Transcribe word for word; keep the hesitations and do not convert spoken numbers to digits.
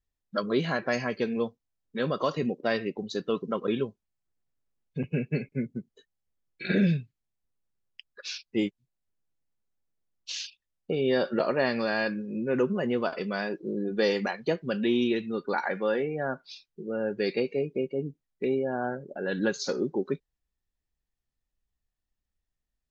Đồng ý hai tay hai chân luôn. Nếu mà có thêm một tay thì cũng sẽ tôi cũng đồng ý luôn. thì thì ờ, rõ ràng là nó đúng là như vậy mà. Ừ, về bản chất mình đi ngược lại với ờ, về về cái cái cái cái cái ờ, gọi là lịch sử của cái